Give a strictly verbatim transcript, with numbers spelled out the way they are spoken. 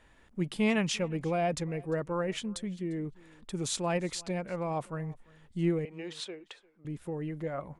We can and shall be glad to make reparation to you to the slight extent of offering you a new suit before you go.